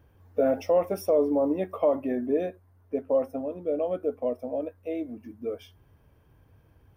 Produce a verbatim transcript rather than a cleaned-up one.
در چارت سازمانی کاگب دپارتمانی به نام دپارتمان A وجود داشت.